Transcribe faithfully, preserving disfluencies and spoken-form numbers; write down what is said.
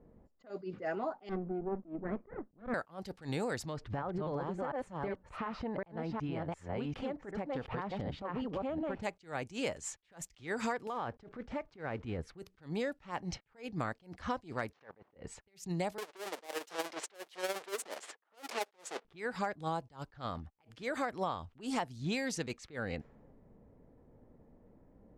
Toby Demmel, and we will be right there. What are entrepreneurs' most valuable assets? Their passion and ideas. We can't protect your passion, but we can protect your ideas. Trust Gearhart Law to protect your ideas with premier patent, trademark, and copyright services. There's never been a better time to start your own business. Contact us at gearhart law dot com. At Gearhart Law, we have years of experience.